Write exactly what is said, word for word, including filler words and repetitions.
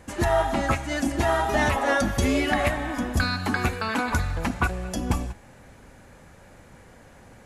Love is this love that I'm feeling.